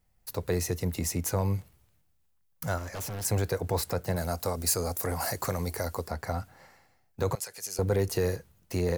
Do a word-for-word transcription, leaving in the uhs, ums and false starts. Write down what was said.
stopäťdesiat tisícom. A ja si myslím, že to je opodstatnené na to, aby sa zatvorila ekonomika ako taká. Dokonca, keď si zoberiete tie